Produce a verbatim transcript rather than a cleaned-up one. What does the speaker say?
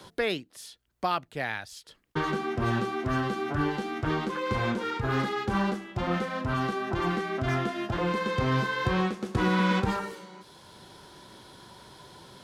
Bates Bobcast.